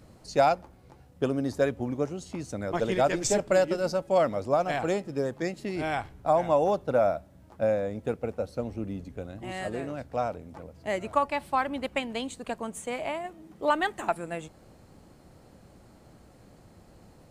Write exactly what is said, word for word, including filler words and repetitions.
pelo Ministério Público da Justiça, né? O Mas delegado interpreta dessa forma, mas lá na é. frente, de repente, é. há uma é. outra é, interpretação jurídica, né? É, a lei não é clara em relação. É, de qualquer forma, independente do que acontecer, é lamentável, né, gente?